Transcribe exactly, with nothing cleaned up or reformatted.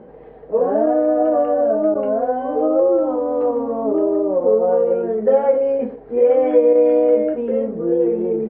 Ой, да ли степи были